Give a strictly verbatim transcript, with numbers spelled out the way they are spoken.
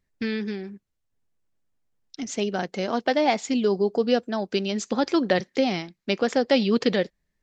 हम्म हम्म। सही बात है। और पता है ऐसे लोगों को भी अपना ओपिनियंस, बहुत लोग डरते हैं, मेरे को ऐसा लगता है यूथ डरता